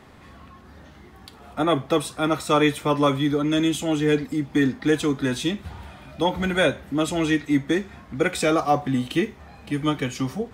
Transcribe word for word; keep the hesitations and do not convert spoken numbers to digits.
انا بالضبط انا اختاريت في هاد لا فيديو انني نشونجي هاد الاي بي ل ثلاثة وثلاثين. دونك من بعد ما شونجيت الاي بي بركت على ابليكي كيف ما كتشوفوا.